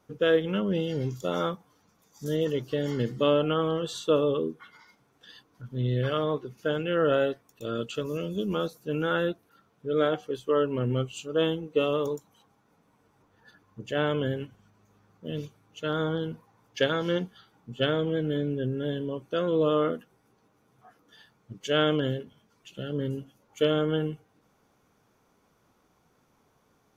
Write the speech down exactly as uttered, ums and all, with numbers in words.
Bagna mi pa, need can me burn our soul. We all defend the right, our children we must deny. Your life is worth more much than gold. Jamming, and jamming, jamming, jamming in the name of the Lord. Jamming, jamming, jamming.